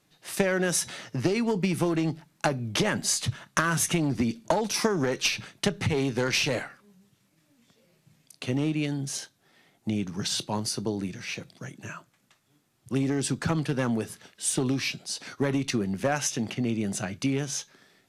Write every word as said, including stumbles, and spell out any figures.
fairness, they will be voting against asking the ultra-rich to pay their share. Canadians need responsible leadership right now. Leaders who come to them with solutions, ready to invest in Canadians' ideas